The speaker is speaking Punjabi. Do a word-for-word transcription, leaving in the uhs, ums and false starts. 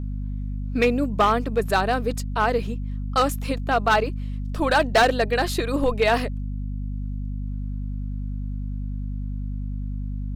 ਮੈਨੂੰ ਬਾਂਡ ਬਾਜ਼ਾਰਾਂ ਵਿੱਚ ਆ ਰਹੀ ਅਸਥਿਰਤਾ ਬਾਰੇ ਥੋੜ੍ਹਾ ਡਰ ਲੱਗਣਾ ਸ਼ੁਰੂ ਹੋ ਗਿਆ ਹੈ।